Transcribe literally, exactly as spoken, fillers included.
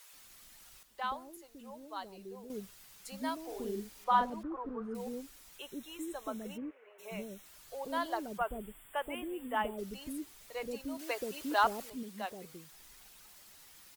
Down syndrome ਵਾਲੇ ਲੋਕ ਜਿਨ੍ਹਾਂ ਕੋਲ ਵਾਧੂ ਕ੍ਰੋਮੋਸੋਮ ਇੱਕੀ ਸਮੱਗਰੀ ਹੁੰਦੀ ਹੈ, ਉਹਨਾਂ ਲਗਭਗ ਕਦੇ ਵੀ ਡਾਇਬੀਟੀਜ਼ ਰੈਟੀਨੋਪੈਥੀ ਪ੍ਰਾਪਤ ਨਹੀਂ ਕਰਦੇ।